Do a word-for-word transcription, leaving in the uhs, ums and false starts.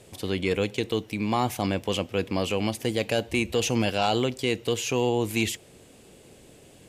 αυτό τον καιρό και το ότι μάθαμε πώς να προετοιμαζόμαστε για κάτι τόσο μεγάλο και τόσο δύσκολο.